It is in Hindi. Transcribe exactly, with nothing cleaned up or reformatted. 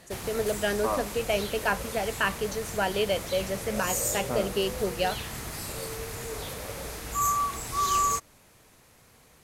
सकते मतलब रणोत्सव के टाइम पे काफ़ी सारे पैकेजेस वाले रहते हैं, जैसे बैग पैक हाँ। करके एक हो गया।